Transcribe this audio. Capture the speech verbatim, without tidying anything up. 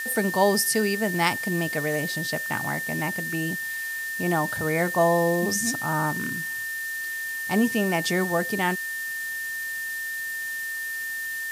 different goals too. Even that could make a relationship not work, and that could be, you know, career goals, mm-hmm. um, anything that you're working on.